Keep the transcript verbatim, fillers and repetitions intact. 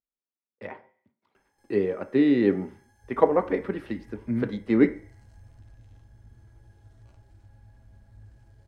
Ja. Øh, og det, øh, det kommer nok bag på de fleste, mm. fordi det er jo ikke